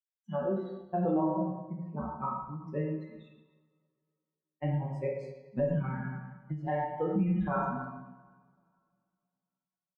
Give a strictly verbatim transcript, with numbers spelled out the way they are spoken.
thuis en belandde in de slaapkamer van de tweede zus. En had seks met haar en zij had het ook niet in de gaten.